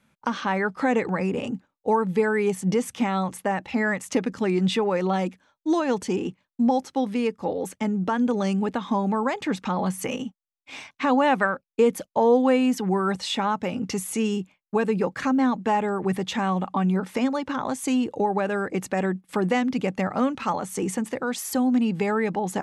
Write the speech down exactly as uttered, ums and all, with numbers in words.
a higher credit rating, or various discounts that parents typically enjoy, like loyalty, multiple vehicles, and bundling with a home or renter's policy. However, it's always worth shopping to see whether you'll come out better with a child on your family policy or whether it's better for them to get their own policy, since there are so many variables at